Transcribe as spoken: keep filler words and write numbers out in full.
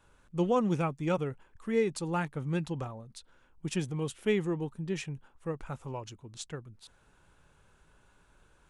The one without the other creates a lack of mental balance, which is the most favorable condition for a pathological disturbance.